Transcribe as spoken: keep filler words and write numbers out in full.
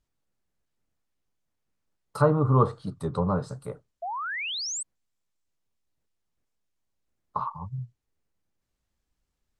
タイム風呂敷ってどんなでしたっけ？あ、